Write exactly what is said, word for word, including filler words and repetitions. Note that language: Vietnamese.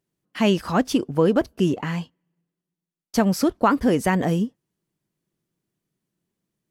hay khó chịu với bất kỳ ai. Trong suốt quãng thời gian ấy,